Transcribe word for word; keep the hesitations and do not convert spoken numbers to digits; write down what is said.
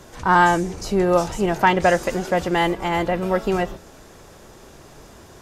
um, to you know find a better fitness regimen, and I've been working with